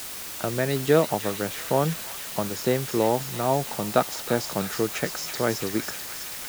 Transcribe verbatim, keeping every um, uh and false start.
A manager of a restaurant on the same floor now conducts pest control checks twice a week